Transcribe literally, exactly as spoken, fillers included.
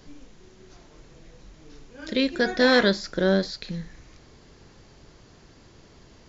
три кота раскраски